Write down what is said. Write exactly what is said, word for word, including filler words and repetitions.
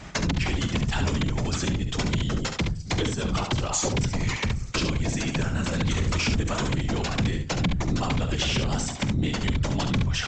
کلید طلایی حسین تویی به سبقت رفت، جایزه در نظر گرفته شده برای یابنده مبلغ شصت میلیون تومان باشد.